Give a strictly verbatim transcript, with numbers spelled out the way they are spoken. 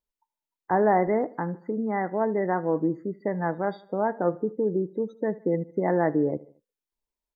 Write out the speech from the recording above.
Hala ere, antzina hegoalderago bizi zen arrastoak aurkitu dituzte zientzialariek.